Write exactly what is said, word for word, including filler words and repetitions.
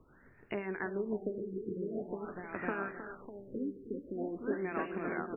And our main thing is about her whole that all comes out.